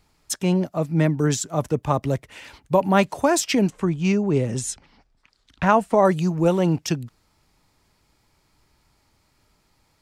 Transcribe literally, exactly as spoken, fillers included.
asking of members of the public. But my question for you is, how far are you willing to